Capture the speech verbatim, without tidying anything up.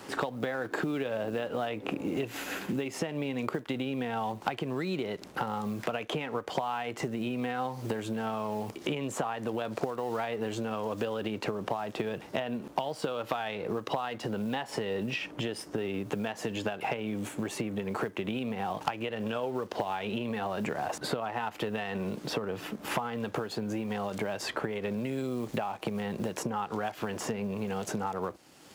It's called Barracuda, that like if they send me an encrypted email, I can read it, um, but I can't reply to the email. There's no inside the web portal, right? There's no ability to reply to it. And also if I reply to the message, just the, the message that, hey, you've received an encrypted email, I get a no reply email address. So I have to then sort of find the person's email address, create a new document that's not referencing, you know, it's not a reply.